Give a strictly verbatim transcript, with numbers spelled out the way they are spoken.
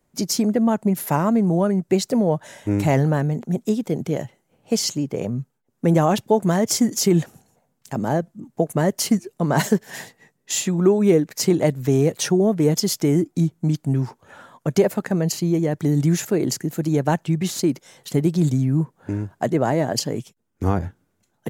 De team, det måtte min far, min mor og min bedstemor mm. kalde mig, men, men ikke den der hæslige dame. Men jeg har også brugt meget tid til, jeg har meget, brugt meget tid og meget psykologhjælp til at være, tåre være til stede i mit nu. Og derfor kan man sige, at jeg er blevet livsforelsket, fordi jeg var dybest set slet ikke i live. Mm. Og det var jeg altså ikke. Nej. Og